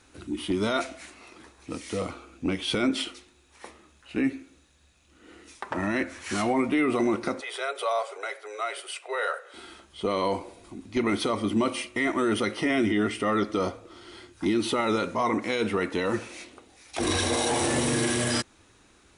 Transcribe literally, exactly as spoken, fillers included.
You see that? That uh, makes sense. See? All right. Now what I want to do is I'm going to cut these ends off and make them nice and square. So give myself as much antler as I can here. Start at the, the inside of that bottom edge right there.